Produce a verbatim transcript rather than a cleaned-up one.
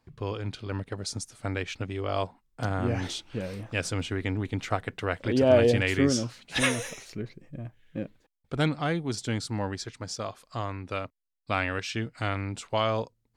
people into Limerick ever since the foundation of U L. And yeah, yeah, yeah. yeah, so I'm sure we can we can track it directly to yeah, the nineteen eighties. Yeah, true enough, true enough, absolutely, yeah, yeah. But then I was doing some more research myself on the Langer issue, and while